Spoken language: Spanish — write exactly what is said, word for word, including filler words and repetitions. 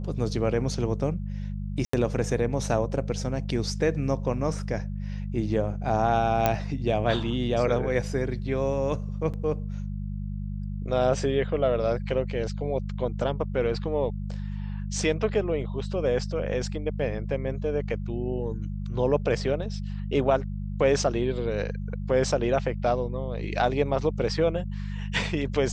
pues nos llevaremos el botón y se lo ofreceremos a otra persona que usted no conozca. Y yo, ah, ya valí, ahora sí. voy a ser yo. Nada, sí, viejo, la verdad creo que es como con trampa, pero es como... Siento que lo injusto de esto es que independientemente de que tú no lo presiones, igual puedes salir, eh, puedes salir afectado, ¿no? Y alguien más lo presiona y pues